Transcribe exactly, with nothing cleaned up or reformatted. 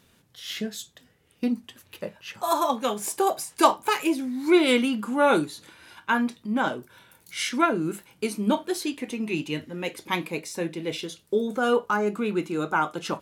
Just a hint of ketchup. Oh, God, stop, stop. That is really gross. And no, Shrove is not the secret ingredient that makes pancakes so delicious, although I agree with you about the chocolate.